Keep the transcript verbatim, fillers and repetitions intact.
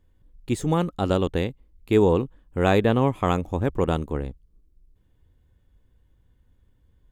কিছুমান আদালতে কেৱল ৰায়দানৰ সাৰাংশহে প্ৰদান কৰে।